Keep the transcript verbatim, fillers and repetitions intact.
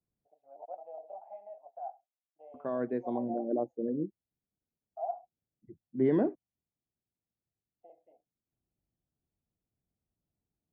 Bueno, de otro género, o sea, de Car de esa manera de la serie. ¿Ah? Dime. Sí, sí.